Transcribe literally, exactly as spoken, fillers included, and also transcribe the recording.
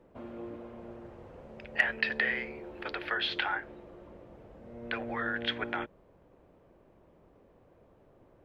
And today, for the first time, the words would not